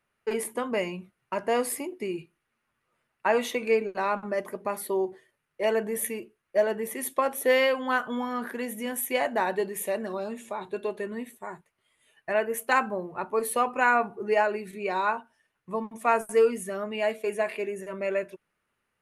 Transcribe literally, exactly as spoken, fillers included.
Isso também, até eu sentir. Aí eu cheguei lá, a médica passou, ela disse ela disse: "Isso pode ser uma uma crise de ansiedade". Eu disse: "É não, é um infarto, eu estou tendo um infarto". Ela disse: "Tá bom". Ah, pois só para lhe aliviar, vamos fazer o exame. Aí fez aquele exame eletro